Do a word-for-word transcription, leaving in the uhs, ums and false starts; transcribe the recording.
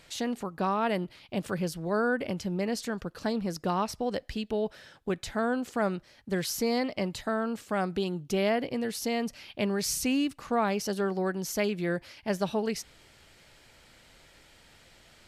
for God and, and for his word and to minister and proclaim his gospel, that people would turn from their sin and turn from being dead in their sins and receive Christ as their Lord and Savior, as the Holy